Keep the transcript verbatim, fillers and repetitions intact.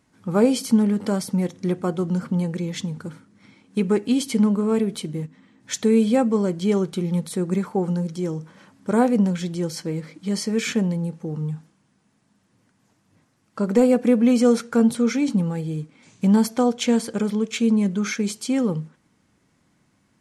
Воистину люта смерть для подобных мне грешников, ибо истину говорю тебе, что и я была делательницей греховных дел, праведных же дел своих я совершенно не помню. Когда я приблизилась к концу жизни моей, и настал час разлучения души с телом,